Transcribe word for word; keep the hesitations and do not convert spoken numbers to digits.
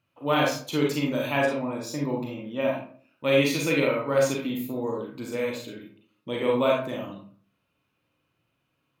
West to a team that hasn't won a single game yet. Like, it's just like a recipe for disaster, like a letdown.